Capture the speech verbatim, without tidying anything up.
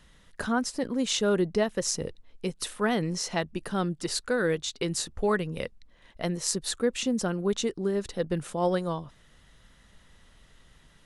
constantly showed a deficit. Its friends had become discouraged in supporting it, and the subscriptions on which it lived had been falling off.